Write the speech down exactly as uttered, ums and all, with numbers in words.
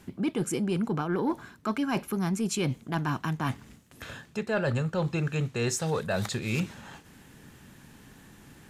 biết được diễn biến của bão lũ, có kế hoạch phương án di chuyển đảm bảo an toàn. Tiếp theo là những thông tin kinh tế xã hội đáng chú ý.